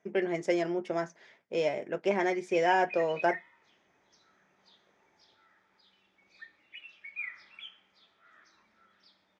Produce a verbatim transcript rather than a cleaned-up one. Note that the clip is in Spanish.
Siempre nos enseñan mucho más eh, lo que es análisis de datos, dat-